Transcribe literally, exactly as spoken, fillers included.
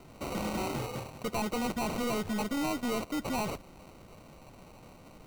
Si Antonio Factory Martínez y escuchas